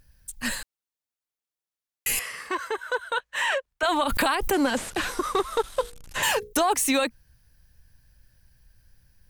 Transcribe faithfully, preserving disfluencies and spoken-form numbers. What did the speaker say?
Tavo katinas toks juok